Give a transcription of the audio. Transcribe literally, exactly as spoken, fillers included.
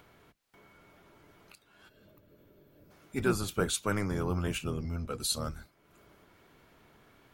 He does this by explaining the illumination of the moon by the sun.